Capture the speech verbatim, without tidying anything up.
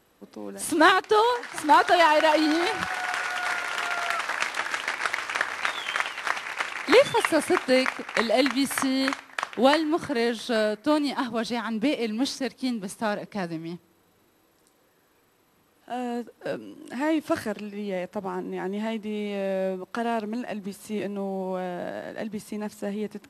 بطولة. سمعتوا؟ سمعتوا يا عراقيين؟ ليه خصصتك ال بي سي والمخرج توني أهوجي عن باقي المشتركين بستار أكاديمي؟ آه هاي فخر لي طبعا، يعني هيدي قرار من ال بي سي انه ال بي سي نفسها هي